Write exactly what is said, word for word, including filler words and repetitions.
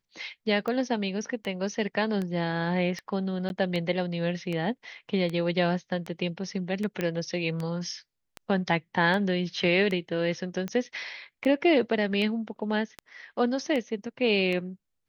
Ya con los amigos que tengo cercanos, ya es con uno también de la universidad, que ya llevo ya bastante tiempo sin verlo, pero nos seguimos contactando y chévere y todo eso. Entonces, creo que para mí es un poco más, o no sé, siento que